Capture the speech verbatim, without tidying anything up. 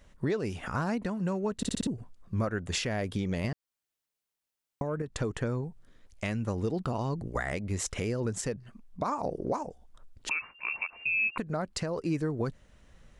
"Really, I don't know what to do," muttered the Shaggy Man. Hard at Toto, and the little dog wagged his tail and said, "Bow, wow." Could not tell either what